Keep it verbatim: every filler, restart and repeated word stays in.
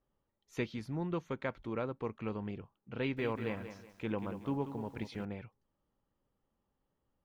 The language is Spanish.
Segismundo fue capturado por Clodomiro, rey de Orleans, que lo mantuvo como prisionero.